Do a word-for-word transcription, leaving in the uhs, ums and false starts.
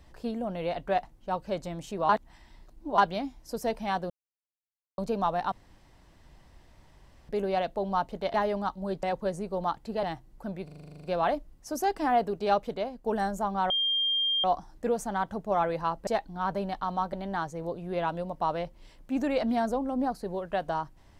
ခီးလွန်နေတဲ့အတွက်ရောက်ခဲ့ခြင်းမရှိပါဘူးဟိုအပြင်ဆွဆွဲခံရသူလုံးချိန်မှာပဲပေးလို့ရတဲ့ပုံမှန်ဖြစ်တဲ့ရာယုံကငွေတဲ့အဖွဲ့အစည်းကမှထိခိုက်ဒဏ်ခွင့်ပြုခဲ့ပါတယ်ဆွဆွဲခံရတဲ့သူတယောက်ဖြစ်တဲ့ကိုလန်းဆောင်ကတော့သူတို့ဆန္ဒထုတ်ဖော်တာတွေဟာကျပ်ငါးသိန်းနဲ့အာမကနေနာစေဖို့ယူရတာမျိုးမပါပဲပြည်သူတွေအမြန်ဆုံးလွတ်မြောက်စေဖို့အတွက်သာ